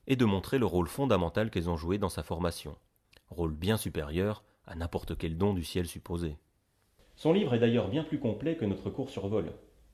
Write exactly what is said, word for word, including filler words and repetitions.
et de montrer le rôle fondamental qu'elles ont joué dans sa formation, rôle bien supérieur à n'importe quel don du ciel supposé. Son livre est d'ailleurs bien plus complet que notre court survol.